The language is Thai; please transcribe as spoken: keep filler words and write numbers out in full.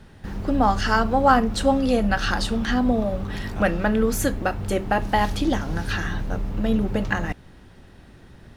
คุณหมอคะเมื่อวานช่วงเย็นนะคะช่วงห้าโมงเหมือนมันรู้สึกแบบเจ็บแป๊บๆที่หลังอะค่ะแบบไม่รู้เป็นอะไร